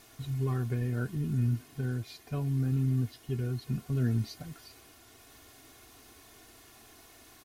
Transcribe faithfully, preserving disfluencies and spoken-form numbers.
As larvae are eaten, there are still many mosquitoes and other insects.